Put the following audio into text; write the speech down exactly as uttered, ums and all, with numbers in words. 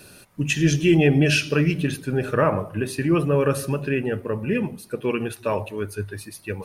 Учреждение межправительственных рамок для серьезного рассмотрения проблем, с которыми сталкивается эта система,